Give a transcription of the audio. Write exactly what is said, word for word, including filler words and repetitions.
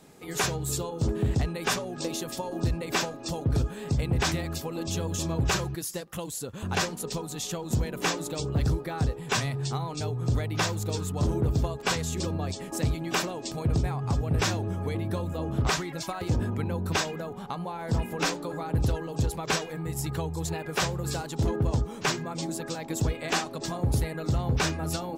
Your soul sold, and they told they should fold in they folk poker. In a deck full of Joe Schmo jokers, step closer. I don't suppose it shows where the flows go. Like who got it? Man, I don't know. Ready nose goes. Well, who the fuck passed you the mic? Saying you flow, point them out. I wanna know where'd he go though. I'm breathing fire, but no Komodo. I'm wired on for loco, riding dolo. Just my bro and Mitzi Coco, snapping photos, dodging popo. Read my music like it's way at Al Capone. Stand alone in my zone.